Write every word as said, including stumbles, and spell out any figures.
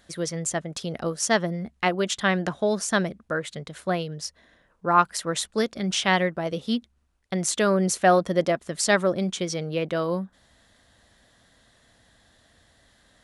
This was in seventeen oh seven, at which time the whole summit burst into flames. Rocks were split and shattered by the heat, and stones fell to the depth of several inches in Yedo.